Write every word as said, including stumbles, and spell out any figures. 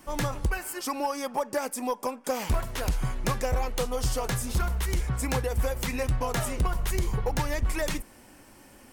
Show me your body, Timo Conca. No guarantee, no shorty. Timo de fait filet body. Oboye clear